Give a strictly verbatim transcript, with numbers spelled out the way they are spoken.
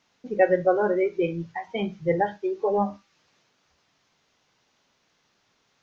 Verifica del valore dei beni ai sensi dell'art.